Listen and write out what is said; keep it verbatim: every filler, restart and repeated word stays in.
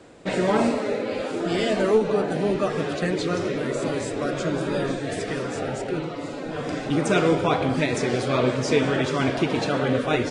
Everyone? Yeah, they're all good. They've all got the potential, haven't they? So it's about transferring these skills, so it's good. You can tell they're all quite competitive as well. You can see them really trying to kick each other in the face.